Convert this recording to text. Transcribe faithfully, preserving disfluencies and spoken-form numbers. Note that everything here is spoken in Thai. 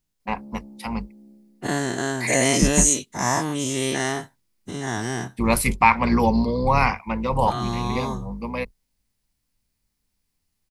นะนะช่างมันอ่าแต่ก็อีกพักมีนะนี่หนังอ่ะจูราสสิคปาร์คมันรวมมั่วมันก็บออ๋กอยู่ในเรื่องผอมก็ไม่